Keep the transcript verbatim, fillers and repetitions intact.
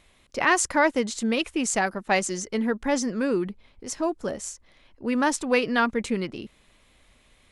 To ask Carthage to make these sacrifices in her present mood is hopeless. We must await an opportunity.